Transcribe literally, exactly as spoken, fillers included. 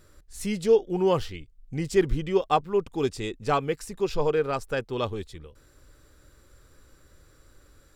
সিজো ঊনআশি নিচের video upload করেছে যা মেক্সিকো শহরের রাস্তায় তোলা হয়েছিল